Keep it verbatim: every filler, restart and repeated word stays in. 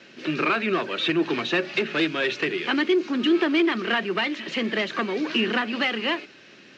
Ràdio Nova, cent u coma set F M estèreo. Emetent conjuntament amb Ràdio Valls, cent tres coma u i Ràdio Berga,